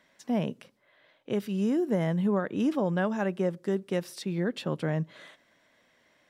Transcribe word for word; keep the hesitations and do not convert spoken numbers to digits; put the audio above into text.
Snake, if you then, who are evil, know how to give good gifts to your children,